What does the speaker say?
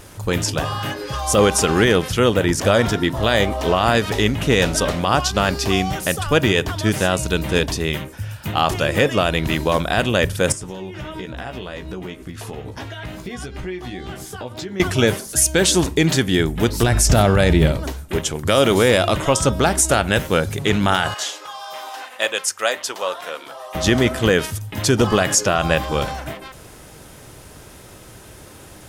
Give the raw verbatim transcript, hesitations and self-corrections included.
Queensland. So it's a real thrill that he's going to be playing live in Cairns on March nineteenth and twentieth, twenty thirteen, after headlining the W O M Adelaide Festival in Adelaide the week before. Here's a preview of Jimmy Cliff's special interview with Black Star Radio, which will go to air across the Black Star network in March. And it's great to welcome Jimmy Cliff to the Black Star network.